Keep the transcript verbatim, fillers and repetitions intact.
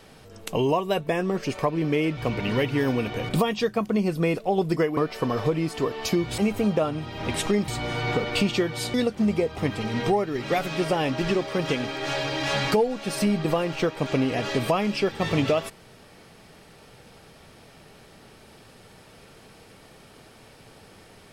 A lot of that band merch was probably made company right here in Winnipeg. Divine Shirt Company has made all of the great merch, from our hoodies to our toques, anything done, like screens, to our t-shirts. If you're looking to get printing, embroidery, graphic design, digital printing, go to see Divine Shirt Company at divine shirt company dot c a.